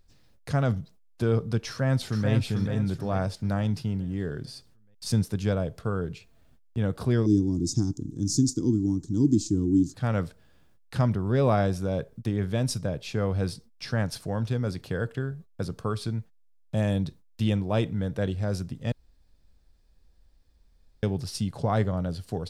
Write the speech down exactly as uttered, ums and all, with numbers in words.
kind of the the transformation in the last nineteen years since the Jedi Purge. You know, clearly a lot has happened. And since the Obi-Wan Kenobi show, we've kind of come to realize that the events of that show has transformed him as a character, as a person, and the enlightenment that he has at the end, able to see Qui-Gon as a Force